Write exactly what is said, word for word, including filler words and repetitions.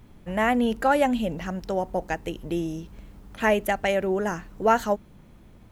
หน้านี้ก็ยังเห็นทำตัวปกติดีใครจะไปรู้ล่ะว่าเขา